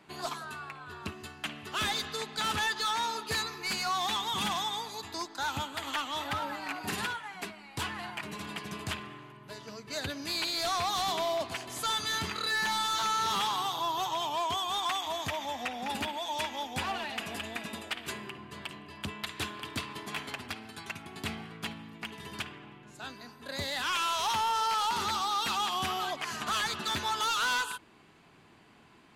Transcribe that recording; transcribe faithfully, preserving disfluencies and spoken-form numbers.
Ay, tu cabello, y el mío, tu cabello y el mío son enredados. Son enredados.